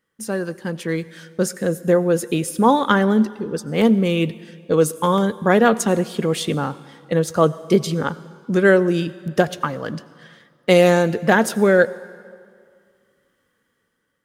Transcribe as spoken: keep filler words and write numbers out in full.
side of the country was because there was a small island. It was man-made. It was on right outside of Hiroshima, and it was called Dejima, literally Dutch island. And that's where